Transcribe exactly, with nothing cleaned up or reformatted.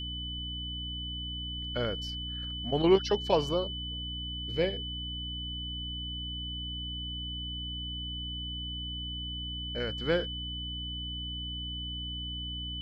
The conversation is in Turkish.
Evet. Monolog çok fazla ve evet ve